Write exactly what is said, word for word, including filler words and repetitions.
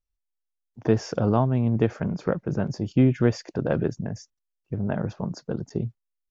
This alarming indifference represents a huge risk to their business, given their responsibility.